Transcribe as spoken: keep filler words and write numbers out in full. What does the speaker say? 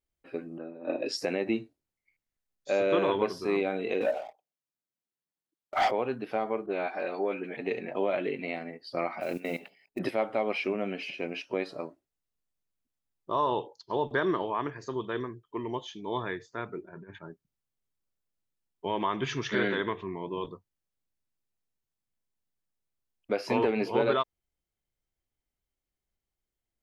في ال- السنة دي. بس آه، طلعوا برضه بس يا عم. يعني حوار الدفاع برضه هو اللي مقلقني، هو قلقني يعني صراحة، إن الدفاع بتاع برشلونة مش مش كويس أوي. اه هو بيعمل، هو عامل حسابه دايما في كل ماتش ان هو هيستقبل اهداف عادي. هو ما عندوش مشكله امم تقريبا في الموضوع ده. بس أنت هو بالنسبة هو لك بيلعب.